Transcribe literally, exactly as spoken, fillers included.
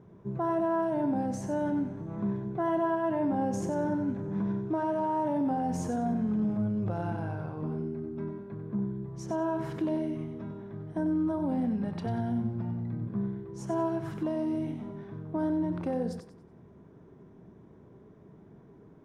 My daughter, my son, my daughter, my son, my daughter, my son, one by one. Softly in the winter time, softly when it goes to